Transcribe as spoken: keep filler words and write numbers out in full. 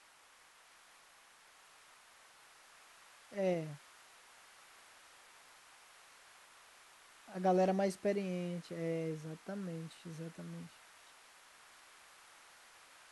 É, a galera mais experiente. É, exatamente, exatamente.